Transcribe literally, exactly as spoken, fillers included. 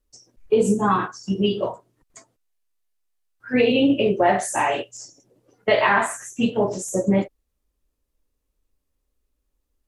is not illegal. Creating a website that asks people to submit